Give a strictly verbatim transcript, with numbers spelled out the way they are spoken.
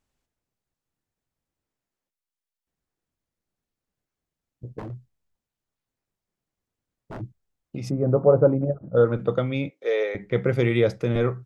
Ok, ok. Y siguiendo por esa línea, a ver, me toca a mí, eh, ¿qué preferirías? ¿Tener